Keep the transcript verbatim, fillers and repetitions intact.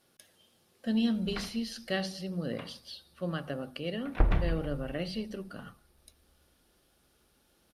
Teníem vicis casts i modests: fumar tabaquera, beure barreja i trucar.